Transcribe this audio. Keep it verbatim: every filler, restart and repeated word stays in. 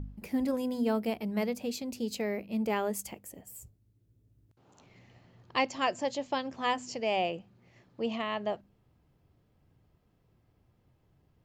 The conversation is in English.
a Kundalini yoga and meditation teacher in Dallas, Texas. I taught such a fun class today. We had the